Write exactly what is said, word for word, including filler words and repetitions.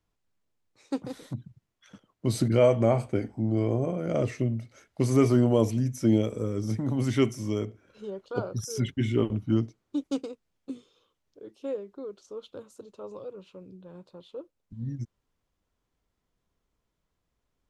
Musste gerade nachdenken. Ja, ja, stimmt. Ich musste deswegen nochmal als Leadsänger äh, singen, um sicher zu sein, Ja, ob klar, es sich schön. richtig anfühlt. Okay, gut. So schnell hast du die tausend Euro schon in der Tasche.